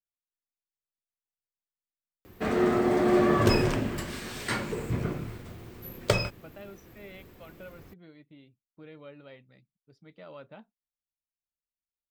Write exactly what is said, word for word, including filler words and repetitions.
पता है उस पे एक कंट्रोवर्सी भी हुई थी पूरे वर्ल्ड वाइड में। उसमें क्या हुआ था